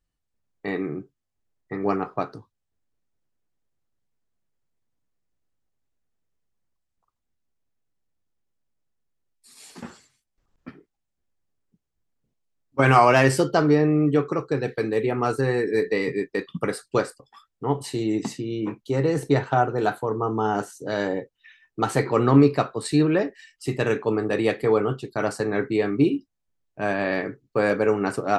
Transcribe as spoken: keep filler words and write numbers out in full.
en, en Guanajuato. Bueno, ahora eso también yo creo que dependería más de, de- de- de tu presupuesto, ¿no? Si, si quieres viajar de la forma más, eh, más económica posible, sí te recomendaría que, bueno, checaras en Airbnb. Eh, puede haber unas,